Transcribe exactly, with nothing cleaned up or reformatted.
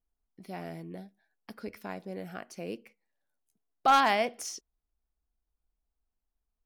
than a quick five-minute hot take. But